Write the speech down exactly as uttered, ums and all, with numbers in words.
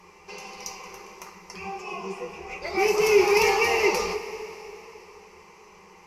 Ready, ready.